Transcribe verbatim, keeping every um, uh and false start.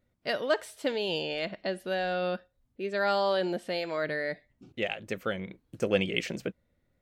It looks to me as though these are all in the same order. Yeah, different delineations, but